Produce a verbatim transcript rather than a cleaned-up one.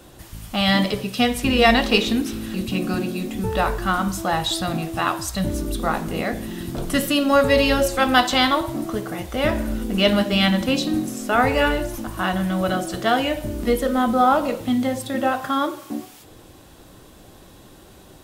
And if you can't see the annotations, you can go to youtube dot com slash Sonia Faust and subscribe there. To see more videos from my channel, click right there. Again with the annotations. Sorry guys, I don't know what else to tell you. Visit my blog at pin tester dot com.